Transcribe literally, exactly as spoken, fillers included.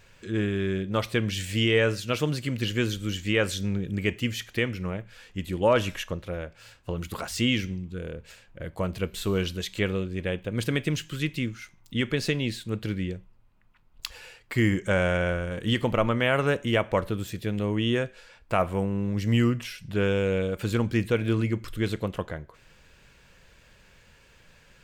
uh, nós termos vieses, nós falamos aqui muitas vezes dos vieses negativos que temos, não é? Ideológicos, contra, falamos do racismo, de, uh, contra pessoas da esquerda ou da direita, mas também temos positivos. E eu pensei nisso no outro dia, que uh, ia comprar uma merda e à porta do sítio onde eu ia estavam uns miúdos de, a fazer um peditório da Liga Portuguesa contra o Cancro.